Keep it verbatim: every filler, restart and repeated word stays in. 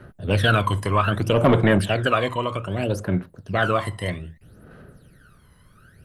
يا باشا انا كنت الواحد، انا كنت رقم اتنين، مش هكدب عليك اقول لك رقم واحد، بس كان كنت بعد واحد تاني.